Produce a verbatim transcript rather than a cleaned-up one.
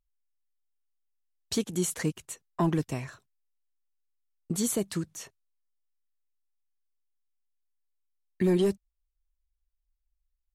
Peak District, Angleterre. dix-sept août. Le lieutenant